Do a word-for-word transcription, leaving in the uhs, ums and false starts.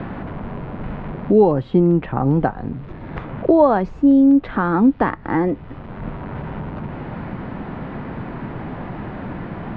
卧薪尝胆。卧薪尝胆。